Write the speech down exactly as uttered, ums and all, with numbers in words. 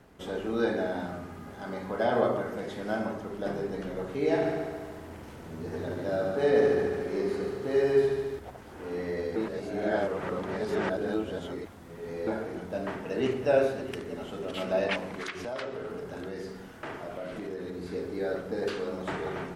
Nos ayuden a, a mejorar o a perfeccionar nuestro plan de tecnología, desde la mirada de ustedes, desde la experiencia de ustedes, eh, eh, están previstas, este, que nosotros no la hemos utilizado, pero que tal vez a partir de la iniciativa de ustedes podemos